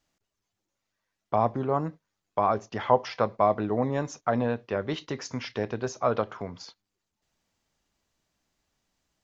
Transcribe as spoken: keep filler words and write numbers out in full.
Babylon war als die Hauptstadt Babyloniens eine der wichtigsten Städte des Altertums.